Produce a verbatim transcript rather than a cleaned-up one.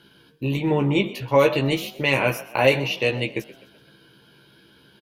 Limonit heute nicht mehr als eigenständiges